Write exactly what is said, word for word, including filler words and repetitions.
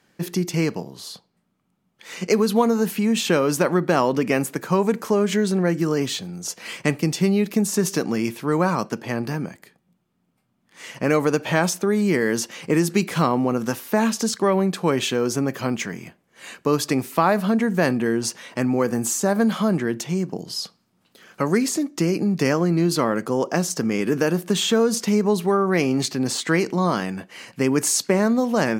fifty tables. It was one of the few shows that rebelled against the COVID closures and regulations and continued consistently throughout the pandemic. And over the past three years, it has become one of the fastest-growing toy shows in the country, boasting five hundred vendors and more than seven hundred tables. A recent Dayton Daily News article estimated that if the show's tables were arranged in a straight line, they would span the length